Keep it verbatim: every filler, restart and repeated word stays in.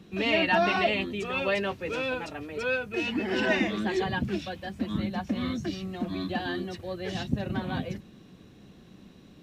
Mira, tenés estilo bueno, pero toma remedio. Saca la pipa, te haces el asesino, villano, no podés hacer nada.